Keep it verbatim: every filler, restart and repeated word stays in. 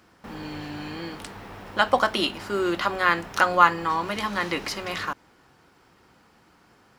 อืม แล้วปกติคือทำงานกลางวันเนาะ ไม่ได้ทำงานดึกใช่ไหมคะ?